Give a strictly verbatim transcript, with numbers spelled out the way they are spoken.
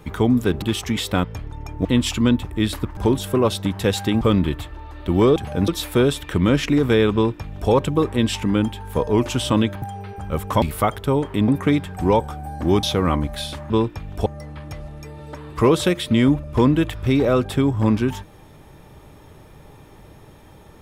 become the industry standard. One instrument is the Pulse Velocity Testing Pundit, the world and its first commercially available portable instrument for ultrasonic of de facto in concrete, rock, wood, ceramics. Prosec's new Pundit P L two hundred